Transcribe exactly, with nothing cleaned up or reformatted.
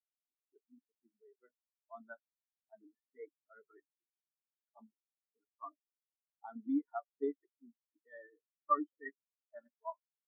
with an interesting waiver on that and the mistakes are going to come to the front. And we have basically uh, Thursday, ten o'clock,